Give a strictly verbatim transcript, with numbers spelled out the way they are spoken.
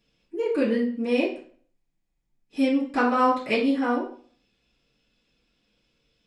They couldn't make him come out anyhow.